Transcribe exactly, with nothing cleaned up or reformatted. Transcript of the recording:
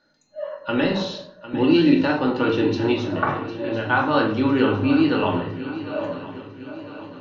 A més, volia lluitar contra el jansenisme, que negava el lliure albiri de l'home.